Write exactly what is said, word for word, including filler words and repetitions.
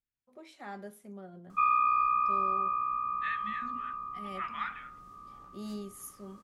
Puxada a semana. Tô, É mesmo, é? No é, tô- trabalho? isso.